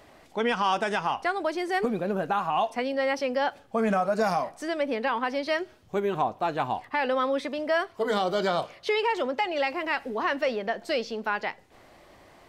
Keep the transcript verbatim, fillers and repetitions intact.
桂民好，大家好；江东博先生，桂民观众朋友大家好；财经专家宪哥，桂民好，大家好；资深媒体人张永华先生，桂民好，大家好；还有流氓牧师彬哥，桂民好，大家好。新闻一开始，我们带您来看看武汉肺炎的最新发展。